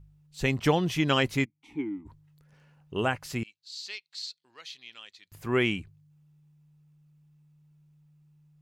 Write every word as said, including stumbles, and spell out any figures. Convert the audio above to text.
St John's United two, Laxey six, Russian United three.